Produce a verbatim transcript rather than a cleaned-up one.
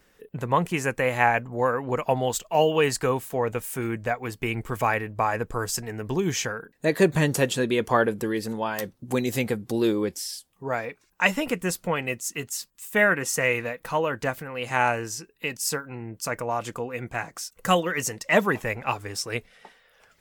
the monkeys that they had were would almost always go for the food that was being provided by the person in the blue shirt. That could potentially be a part of the reason why when you think of blue, it's... Right. I think at this point, it's it's fair to say that color definitely has its certain psychological impacts. Color isn't everything, obviously,